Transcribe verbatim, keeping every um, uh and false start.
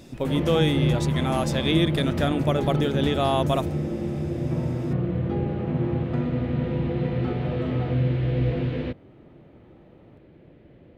Un poquito y así que nada, a seguir, que nos quedan un par de partidos de liga para...